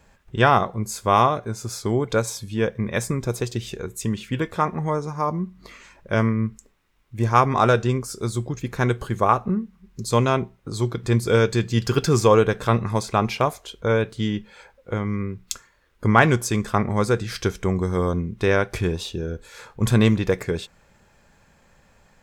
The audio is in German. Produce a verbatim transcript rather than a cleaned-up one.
Ja, und zwar ist es so, dass wir in Essen tatsächlich äh, ziemlich viele Krankenhäuser haben. Ähm, wir haben allerdings so gut wie keine privaten, sondern so den, äh, die, die dritte Säule der Krankenhauslandschaft, äh, die ähm, gemeinnützigen Krankenhäuser, die Stiftung gehören, der Kirche, Unternehmen, die der Kirche